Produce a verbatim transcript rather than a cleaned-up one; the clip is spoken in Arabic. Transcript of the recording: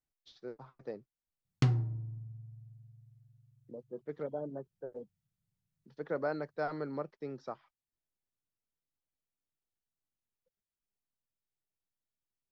صح تاني. بس الفكرة بقى انك الفكرة بقى انك تعمل ماركتينج صح.